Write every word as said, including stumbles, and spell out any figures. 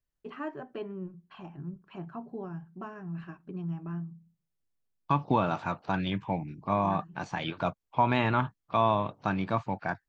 ถ้าจะเป็นแผนแผนครอบครัวบ้างนะคะเป็นยังไงบ้างครอบครัวเหรอครับตอนนี้ผมก็ใช่อาศัยอยู่กับพ่อแม่เนาะก็ตอนนี้ก็โฟกัส